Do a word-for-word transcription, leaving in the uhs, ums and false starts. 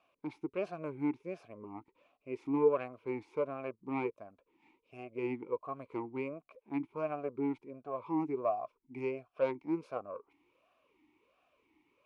As the prisoner heard this remark, his lowering face suddenly brightened. He gave a comical wink and finally burst into a hearty laugh, gay, frank, and sonor.